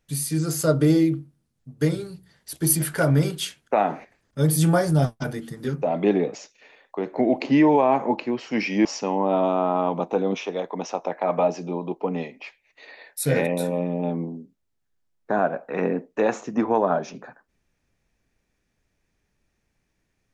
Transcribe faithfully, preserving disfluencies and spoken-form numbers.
precisa saber bem especificamente Tá, antes de mais nada, entendeu? tá, beleza. O que eu, a- o que eu sugiro são a- o batalhão chegar e começar a atacar a base do, do oponente. É, Certo. cara, é teste de rolagem, cara.